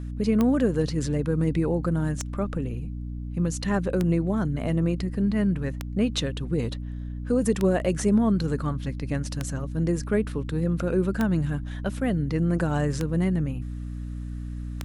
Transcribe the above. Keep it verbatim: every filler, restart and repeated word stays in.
But in order that his labour may be organised properly, he must have only one enemy to contend with, nature to wit, who as it were eggs him on to the conflict against herself and is grateful to him for overcoming her, a friend in the guise of an enemy.